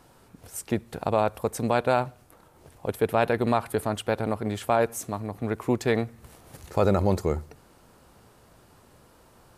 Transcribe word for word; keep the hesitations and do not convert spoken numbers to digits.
Es geht aber trotzdem weiter. Heute wird weitergemacht. Wir fahren später noch in die Schweiz, machen noch ein Recruiting. Fahrt ihr nach Montreux?